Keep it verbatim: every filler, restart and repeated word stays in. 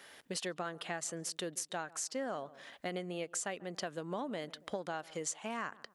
Mister von Kassen stood stock still, and in the excitement of the moment pulled off his hat.